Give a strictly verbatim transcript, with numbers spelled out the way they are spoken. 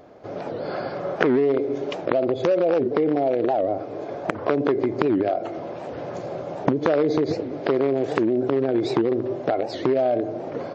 Y cuando se habla del tema del agua competitividad, muchas veces tenemos una visión parcial